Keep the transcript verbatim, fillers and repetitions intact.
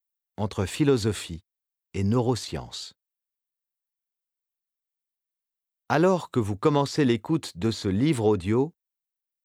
entre philosophie et neurosciences. Alors que vous commencez l'écoute de ce livre audio,